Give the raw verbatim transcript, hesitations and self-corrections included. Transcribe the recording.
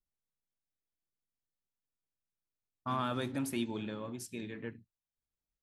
हाँ अब एकदम सही बोल रहे हो अब इसके रिलेटेड।